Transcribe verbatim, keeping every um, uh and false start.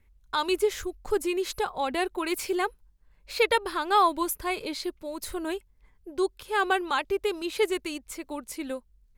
আমি যে সূক্ষ্ম জিনিসটা অর্ডার করেছিলাম সেটা ভাঙা অবস্থায় এসে পৌঁছনোয় দুঃখে আমার মাটিতে মিশে যেতে ইচ্ছে করছিল।